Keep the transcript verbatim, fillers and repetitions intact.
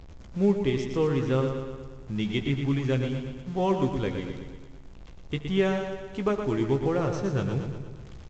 মোৰ টেষ্টৰ result negative বুলি জানি বৰ দুখ লাগিল। এতিয়া কিবা কৰিব পৰা আছে জানো?